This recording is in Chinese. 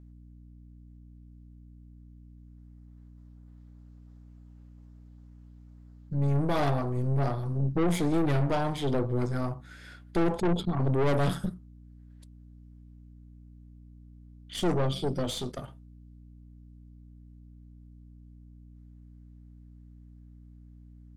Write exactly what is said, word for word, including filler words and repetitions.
明白了，明白了，都是英联邦制的国家，都都差不多的。是的，是的，是的。